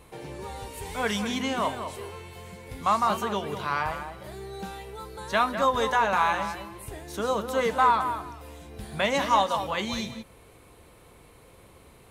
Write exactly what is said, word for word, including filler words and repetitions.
二零一六妈妈这个舞台，将各位带来所有最棒、美好的回忆。